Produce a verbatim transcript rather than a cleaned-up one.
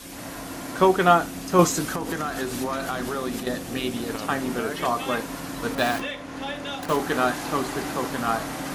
Coconut, toasted coconut is what I really get. Maybe a tiny bit of chocolate, but that coconut, toasted coconut